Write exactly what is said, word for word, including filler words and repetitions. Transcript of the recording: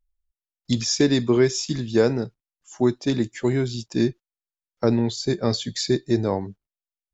Il célébrait Silviane, fouettait les curiosités, annonçait un succès énorme.